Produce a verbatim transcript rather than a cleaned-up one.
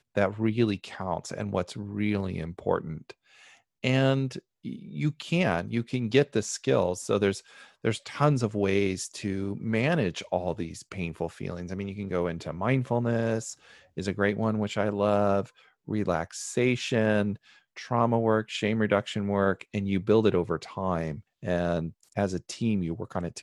that really counts and what's really important. And you can, you can get the skills. So there's, there's tons of ways to manage all these painful feelings. I mean, you can go into mindfulness is a great one, which I love, relaxation, trauma work, shame reduction work, and you build it over time. And as a team, you work on it